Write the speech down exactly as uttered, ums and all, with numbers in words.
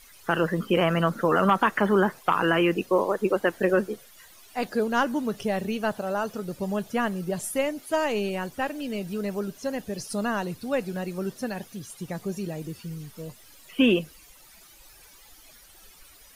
farlo sentire meno solo, è una pacca sulla spalla, io dico, dico sempre così. Ecco, è un album che arriva tra l'altro dopo molti anni di assenza e al termine di un'evoluzione personale tua e di una rivoluzione artistica, così l'hai definito. Sì.